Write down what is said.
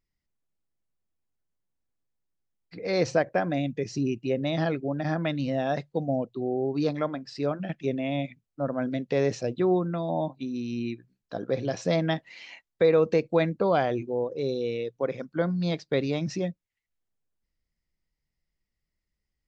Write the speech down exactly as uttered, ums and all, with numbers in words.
Exactamente, si tienes algunas amenidades como tú bien lo mencionas, tienes normalmente desayuno y tal vez la cena, pero te cuento algo, eh, por ejemplo, en mi experiencia,